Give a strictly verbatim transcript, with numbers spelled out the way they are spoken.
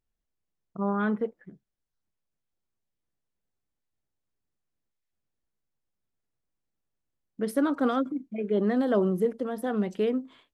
اه عندك. بس انا كان قصدي حاجه، ان انا لو نزلت مثلا مكان